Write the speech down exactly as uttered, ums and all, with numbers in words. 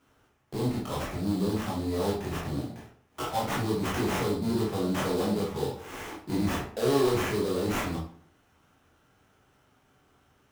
Pentecost, a new name from the Old Testament. Absolutely still so beautiful and so wonderful. It is always revelation